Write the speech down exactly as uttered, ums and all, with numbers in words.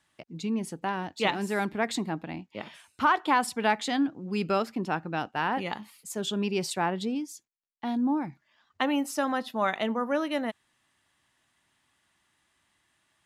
Genius at that. She yes. owns her own production company. Yes. Podcast production. We both can talk about that. Yes. Social media strategies and more. I mean, so much more. And we're really going to